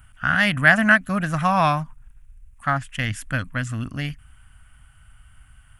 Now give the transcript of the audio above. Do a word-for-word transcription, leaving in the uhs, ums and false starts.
I'd rather not go to the hall. Crossjay spoke resolutely.